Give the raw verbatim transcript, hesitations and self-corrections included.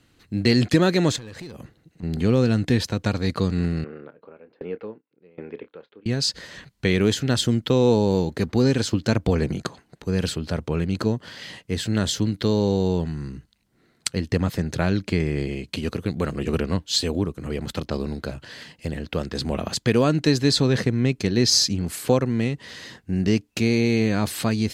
del tema que hemos elegido. Yo lo adelanté esta tarde con, con Arantxa Nieto en Directo a Asturias, pero es un asunto que puede resultar polémico. Puede resultar polémico. Es un asunto, el tema central que, que yo creo que, bueno, no, yo creo no, seguro que no habíamos tratado nunca en el Tú antes molabas. Pero antes de eso, déjenme que les informe de que ha fallecido